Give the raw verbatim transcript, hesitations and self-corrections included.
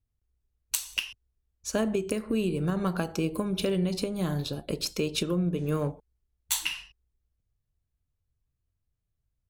Sabiiti ehwire maama akateeka omuceeri n'ekyenyanja ekiteekire omu binyoobwa.